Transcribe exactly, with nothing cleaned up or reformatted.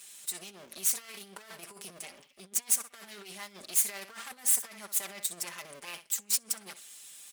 중인 이스라엘인과 미국인 등 인질 석방을 위한 이스라엘과 하마스 간 협상을 중재하는 데 중심적 역할을